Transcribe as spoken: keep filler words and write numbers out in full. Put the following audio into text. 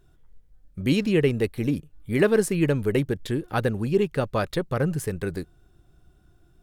பீதியடைந்த கிளி இளவரசியிடம் விடை பெற்று அதன் உயிரைக் காப்பாற்ற பறந்து சென்றது.